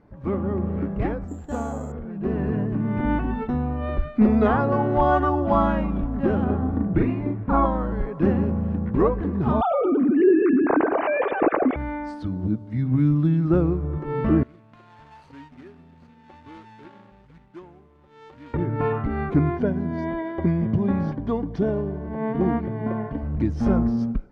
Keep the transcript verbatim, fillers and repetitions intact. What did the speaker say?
Get started. I don't wanna wind up being hearted, broken heart. So if you really love me, say yes, but if you don't, confess, and please don't tell me it's us.